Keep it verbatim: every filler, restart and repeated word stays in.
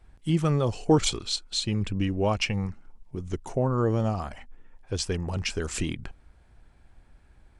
Even the horses seem to be watching with the corner of an eye as they munch their feed.